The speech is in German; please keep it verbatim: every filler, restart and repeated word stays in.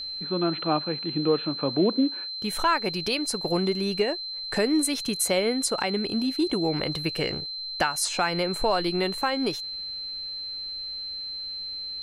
sondern strafrechtlich in Deutschland verboten. Die Frage, die dem zugrunde liege, können sich die Zellen zu einem Individuum entwickeln? Das scheine im vorliegenden Fall nicht.